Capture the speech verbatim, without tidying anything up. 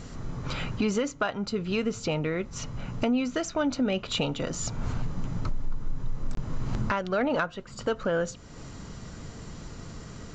Use this button to view the standards, and use this one to make changes. Add learning objects to the playlist